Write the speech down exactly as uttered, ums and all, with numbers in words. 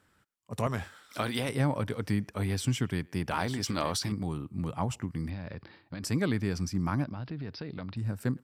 og drømme. Og, ja, ja og, det, og, det, og jeg synes jo, det, det er dejligt sådan, også hen mod, mod afslutningen her, at man tænker lidt, at jeg sådan sige, mange, meget af det, vi har talt om, de her fem